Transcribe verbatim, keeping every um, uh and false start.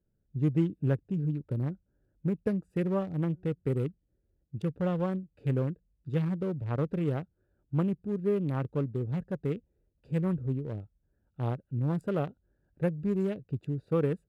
ᱡᱩᱫᱤ ᱞᱟᱹᱠᱛᱤ ᱦᱩᱭᱩᱜ ᱠᱟᱱᱟ, ᱢᱤᱫᱴᱟᱝ ᱥᱮᱨᱣᱟ ᱟᱱᱟᱜ ᱛᱮ ᱯᱮᱨᱮᱡ ᱡᱚᱯᱲᱟᱣᱟᱱ ᱠᱷᱮᱞᱳᱰ ᱡᱟᱦᱟᱸ ᱫᱚ ᱵᱷᱟᱨᱚᱛ ᱨᱮᱭᱟᱜ ᱢᱚᱱᱤᱯᱩᱨ ᱨᱮ ᱱᱟᱲᱠᱳᱞ ᱵᱮᱣᱦᱟᱨ ᱠᱟᱛᱮ ᱠᱷᱮᱞᱳᱰ ᱦᱩᱭᱩᱜᱼᱟ ᱟᱨ ᱱᱚᱣᱟ ᱥᱟᱞᱟᱜ ᱨᱟᱜᱽᱵᱤ ᱨᱮᱭᱟᱜ ᱠᱤᱪᱷᱩ ᱥᱚᱨᱮᱥ